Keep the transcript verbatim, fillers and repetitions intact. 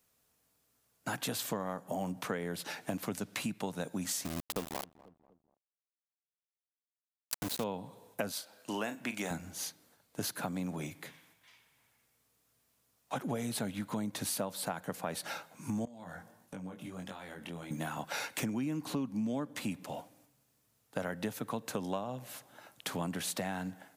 Not just for our own prayers and for the people that we see to love. And so, as Lent begins this coming week, what ways are you going to self-sacrifice more than what you and I are doing now? Can we include more people that are difficult to love, to understand,